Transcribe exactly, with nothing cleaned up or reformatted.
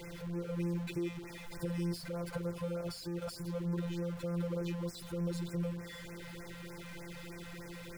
Minky, který zkrátka takhle asi, asi to bude, že ta nevraží prostě ten mezi těmi